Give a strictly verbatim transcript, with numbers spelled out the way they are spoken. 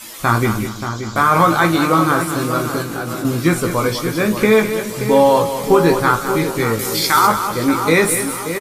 تحویل میدیم. به هر حال اگه ایران هستین و از اونجا سفارش بدن که با کد تخفیف شرق یعنی اس